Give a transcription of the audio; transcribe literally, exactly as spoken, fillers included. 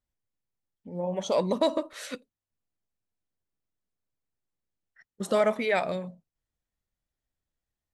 واو ما شاء الله. مستوى رفيع اه.